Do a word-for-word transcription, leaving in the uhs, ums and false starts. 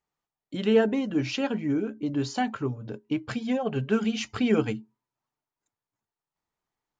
Il est abbé de Cherlieu et de Saint-Claude et prieur de deux riches prieurés.